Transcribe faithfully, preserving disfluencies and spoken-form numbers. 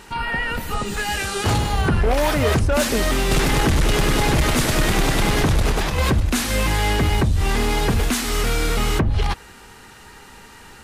forty and thirty.